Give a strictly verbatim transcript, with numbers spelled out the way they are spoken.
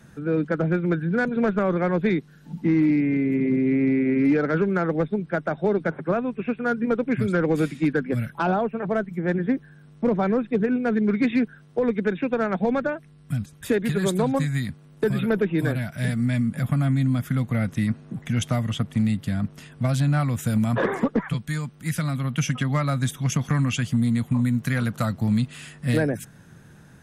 καταθέτουμε τις δυνάμεις μας να οργανωθεί οι, οι εργαζόμενοι να εργαστούν κατά χώρο, κατά κλάδο, τους ώστε να αντιμετωπίσουν την εργοδοτική τέτοια. Ωραία. Αλλά όσον αφορά την κυβέρνηση, προφανώς και θέλει να δημιουργήσει όλο και περισσότερα αναχώματα σε επίπεδο νόμων και τη συμμετοχή. Ναι. Ε, με, έχω ένα μήνυμα φιλοκράτη, ο κ. Σταύρος από την Νίκαια. Βάζει ένα άλλο θέμα, το οποίο ήθελα να το ρωτήσω κι εγώ, αλλά δυστυχώς ο χρόνος έχει μείνει, έχουν μείνει τρία λεπτά ακόμη. Ε, ναι, ναι.